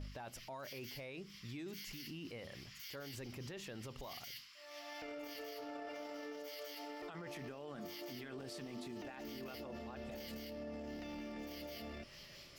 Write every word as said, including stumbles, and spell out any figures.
That's R A K U T E N. Terms and conditions apply. I'm Richard Dolan, and you're listening to That U F O Podcast.